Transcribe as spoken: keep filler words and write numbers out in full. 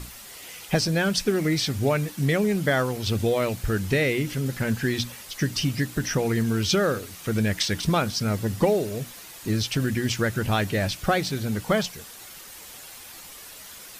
has announced the release of one million barrels of oil per day from the country's Strategic Petroleum Reserve for the next six months. Now, the goal is to reduce record-high gas prices into question.